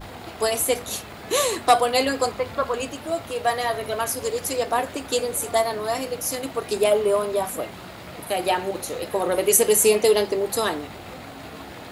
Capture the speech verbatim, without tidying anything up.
Puede ser que, para ponerlo en contexto político, que van a reclamar sus derechos y aparte quieren citar a nuevas elecciones porque ya el León ya fue. O sea, ya mucho. Es como repetirse presidente durante muchos años.